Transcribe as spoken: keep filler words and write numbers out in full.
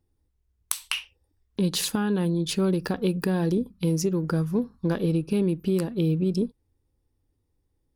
Ekifaananyi kyoleka eggaali enzirugavu nga eriko emipiira ebiri.